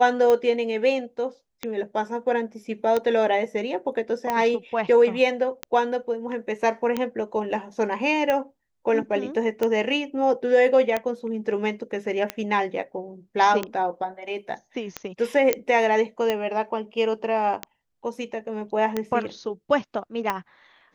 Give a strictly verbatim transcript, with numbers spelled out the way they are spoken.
cuando tienen eventos, si me los pasas por anticipado te lo agradecería, porque entonces Por ahí yo voy supuesto. viendo cuándo podemos empezar, por ejemplo, con los sonajeros, con los Ujú. palitos estos de ritmo, luego ya con sus instrumentos, que sería final, ya con Sí, flauta o pandereta. sí, sí. Entonces te agradezco de verdad cualquier otra cosita que me puedas Por decir. supuesto. Mira.